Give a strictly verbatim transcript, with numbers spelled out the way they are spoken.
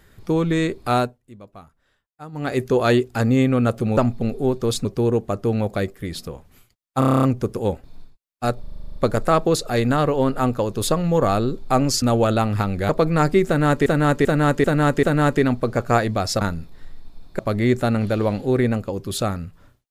tuli at iba pa. Ang mga ito ay anino na tumutampong utos nuturo patungo kay Kristo. Ang totoo. At pagkatapos ay naroon ang kautosang moral ang nawalang hanggan. Kapag nakita natin, natin, natin, natin, natin ang pagkakaiba sa kapagitan ng dalawang uri ng kautusan,